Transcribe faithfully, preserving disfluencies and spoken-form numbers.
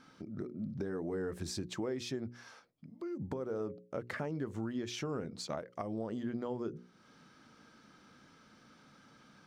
they're aware of his situation, but a, a kind of reassurance. I, I want you to know that